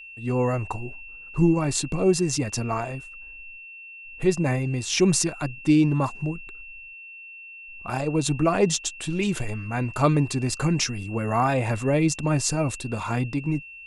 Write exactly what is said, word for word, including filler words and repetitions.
Your uncle, who I suppose is yet alive. His name is Shumsi ad-Din Mahmud. I was obliged to leave him and come into this country where I have raised myself to the high dignity